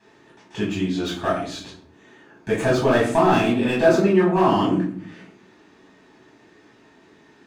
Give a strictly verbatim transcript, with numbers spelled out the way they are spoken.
to Jesus Christ. Because what I find, and it doesn't mean you're wrong,